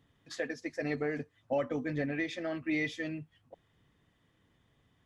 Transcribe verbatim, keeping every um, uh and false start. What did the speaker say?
statistics enabled or token generation on creation,